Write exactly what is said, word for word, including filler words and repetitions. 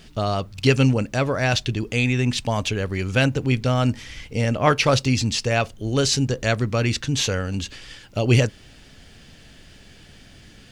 uh, given whenever asked to do anything, sponsored every event that we've done, and our trustees and staff listened to everybody's concerns. Uh, we had